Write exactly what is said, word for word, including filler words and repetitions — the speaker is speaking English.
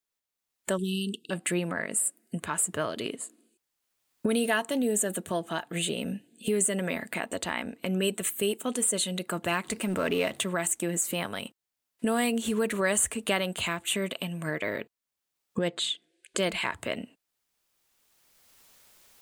the land of dreamers and possibilities. When he got the news of the Pol Pot regime, he was in America at the time and made the fateful decision to go back to Cambodia to rescue his family, knowing he would risk getting captured and murdered, which did happen.